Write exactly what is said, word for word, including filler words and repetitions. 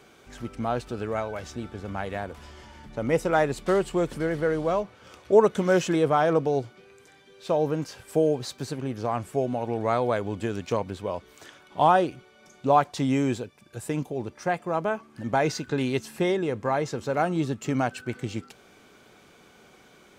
which most of the railway sleepers are made out of. So methylated spirits works very, very well, or a commercially available solvent for specifically designed for model railway will do the job as well. I like to use a, a thing called a track rubber, and basically it's fairly abrasive, so don't use it too much because you